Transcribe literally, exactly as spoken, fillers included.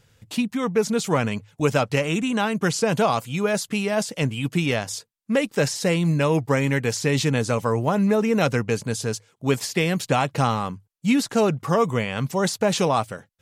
Keep your business running with up to eighty-nine percent off U S P S and U P S. Make the same no-brainer decision as over one million other businesses with Stamps dot com. Use code PROGRAM for a special offer.